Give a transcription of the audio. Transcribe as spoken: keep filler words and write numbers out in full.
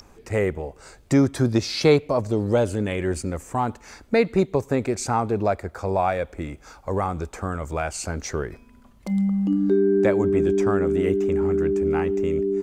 table due to the shape of the resonators in the front made people think it sounded like a calliope around the turn of last century. That would be the turn of the eighteen hundred to nineteen